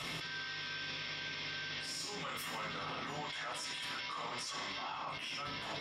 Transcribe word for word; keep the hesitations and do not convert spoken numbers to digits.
So, meine Freunde, hallo und herzlich willkommen zum Hartstein